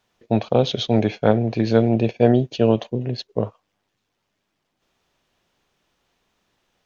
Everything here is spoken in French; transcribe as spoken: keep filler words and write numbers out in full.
Les contrats, ce sont des femmes, des hommes, des familles qui retrouvent l'espoir.